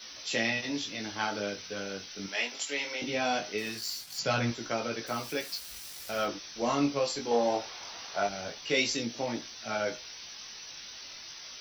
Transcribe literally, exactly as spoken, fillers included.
change in how the, the, the mainstream media is starting to cover the conflict. Uh, one possible uh, case in point uh,